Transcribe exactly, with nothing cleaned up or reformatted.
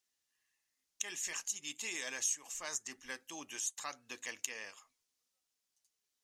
Quelle fertilité à la surface des plateaux de strates de calcaire!